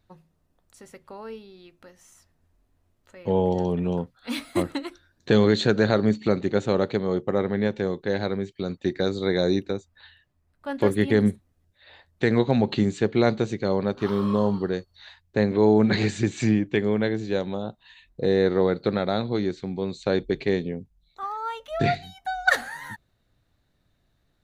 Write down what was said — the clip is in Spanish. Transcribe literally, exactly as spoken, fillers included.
Se secó y pues feo Oh, finalmente. no. Ahora, tengo que echar- dejar mis planticas ahora que me voy para Armenia, tengo que dejar mis planticas regaditas, ¿Cuántas porque tienes? que tengo como quince plantas y cada una tiene un nombre. Tengo una que sí, sí, tengo una que se llama eh, Roberto Naranjo y es un bonsái pequeño. ¡Ay, qué bonito!